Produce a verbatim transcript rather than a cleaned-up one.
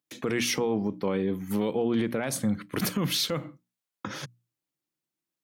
перейшов у той, в All Elite Wrestling, про те, що